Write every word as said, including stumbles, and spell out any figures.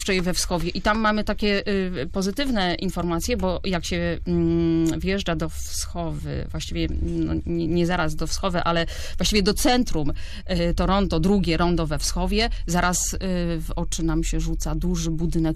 we Wschowie i tam mamy takie y, pozytywne informacje, bo jak się y, wjeżdża do Wschowy, właściwie no, nie, nie zaraz do Wschowy, ale właściwie do centrum y, Toronto, drugie rondo we Wschowie, zaraz y, w oczy nam się rzuca duży budynek